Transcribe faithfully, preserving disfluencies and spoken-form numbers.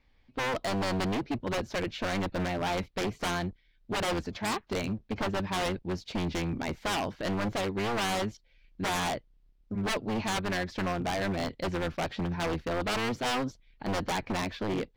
people, and then the new people that started showing up in my life based on what I was attracting because of how I was changing myself. And once I realized that what we have in our external environment is a reflection of how we feel about ourselves, and that that can actually